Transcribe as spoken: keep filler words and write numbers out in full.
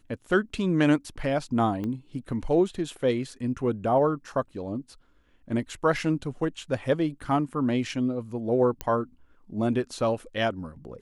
At thirteen minutes past nine, he composed his face into a dour truculence, an expression to which the heavy conformation of the lower part lent itself admirably.